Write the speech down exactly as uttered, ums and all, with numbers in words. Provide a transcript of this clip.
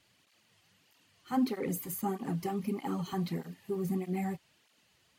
Hunter is the son of Duncan L. Hunter, who was an American.